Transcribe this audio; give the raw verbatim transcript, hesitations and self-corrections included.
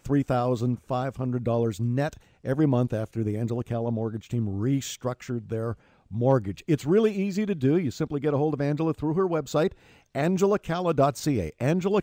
three thousand five hundred dollars net every month after the Angela Calla Mortgage Team restructured their mortgage. It's really easy to do. You simply get a hold of Angela through her website, angela calla dot c a. Angela